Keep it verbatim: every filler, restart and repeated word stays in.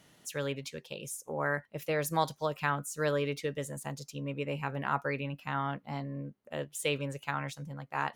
it's related to a case. Or if there's multiple accounts related to a business entity, maybe they have an operating account and a savings account or something like that.